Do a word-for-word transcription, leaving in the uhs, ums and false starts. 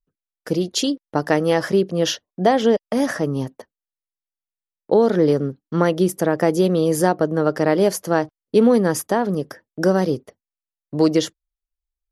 Кричи, пока не охрипнешь, даже эха нет. Орлин, магистр Академии Западного Королевства и мой наставник, говорит: будешь